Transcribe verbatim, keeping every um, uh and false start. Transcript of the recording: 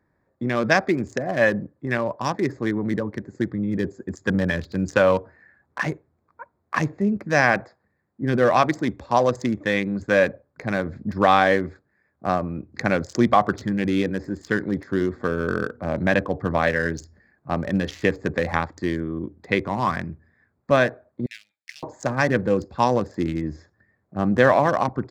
You know, that being said, you know, obviously, when we don't get the sleep we need, it's it's diminished, and so I I think that, you know, there are obviously policy things that kind of drive, um, kind of sleep opportunity, and this is certainly true for, uh, medical providers, um, and the shifts that they have to take on. But, you know, outside of those policies, um, there are opportunities